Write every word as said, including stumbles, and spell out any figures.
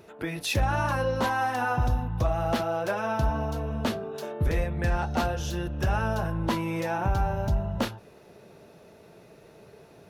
Печальная пора, время ожидания.